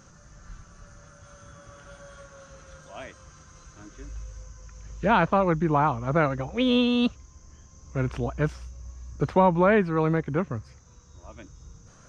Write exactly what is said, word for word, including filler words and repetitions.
Quiet, aren't you? Yeah, I thought it would be loud. I thought it would go wee, but it's it's the twelve blades really make a difference. Love it.